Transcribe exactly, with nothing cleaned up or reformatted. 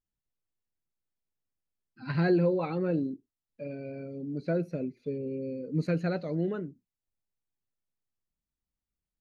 هل هو عمل آه، مسلسل في مسلسلات عموما؟